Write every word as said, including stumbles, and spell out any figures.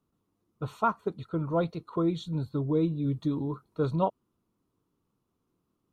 The fact that you can write equations the way you do does not